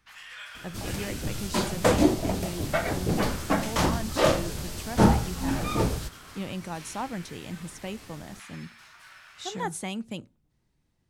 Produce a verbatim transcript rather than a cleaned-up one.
of your expectations and, and you hold on to the trust that you have, you know, in God's sovereignty and His faithfulness. And sure. I'm not saying think